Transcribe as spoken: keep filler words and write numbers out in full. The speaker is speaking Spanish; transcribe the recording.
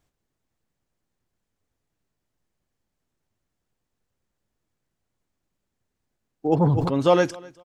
Uh, con solo